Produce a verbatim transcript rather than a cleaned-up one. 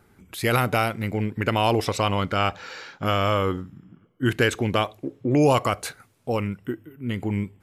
siellähän tämä, niin kuin, mitä mä alussa sanoin, tämä ö, yhteiskuntaluokat on niin kuin